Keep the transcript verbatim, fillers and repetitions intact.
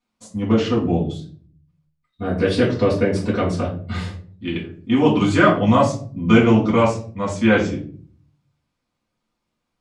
Небольшой бонус. А, для всех, кто останется до конца. И, и вот, друзья, у нас Devil Grass на связи.